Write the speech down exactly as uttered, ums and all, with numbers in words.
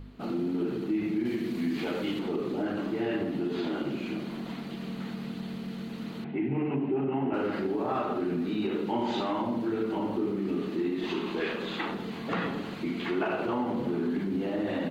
Le début du chapitre vingtième de Saint Jean. Et nous nous donnons la joie de lire ensemble, en communauté, ce texte éclatant de lumière